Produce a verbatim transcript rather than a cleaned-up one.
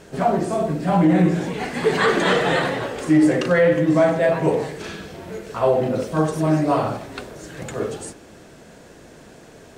Tell me something, tell me anything. Steve said, Craig, if you write that book, I will be the first one in line to purchase it.